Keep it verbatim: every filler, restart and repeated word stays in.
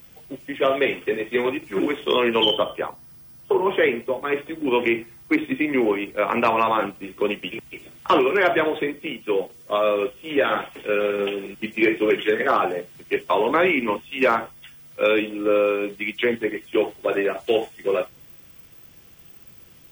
ufficialmente ne siano di più, questo noi non lo sappiamo. Sono cento, ma è sicuro che questi signori eh, andavano avanti con i picchi. Allora, noi abbiamo sentito uh, sia uh, il direttore generale, che è Paolo Marino, sia uh, il uh, dirigente che si occupa dei rapporti con la